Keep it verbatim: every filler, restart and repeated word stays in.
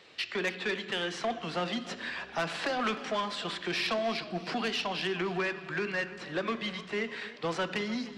Que l'actualité récente nous invite à faire le point sur ce que change ou pourrait changer le web, le net, la mobilité dans un pays